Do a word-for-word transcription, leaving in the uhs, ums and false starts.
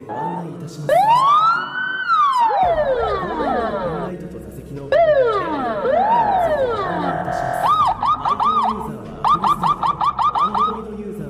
ご案内いたします。ペンライトと座席のチェアやカメラについてご案内いたします。iPhone ユーザーはフルスタイル、Android ユーザー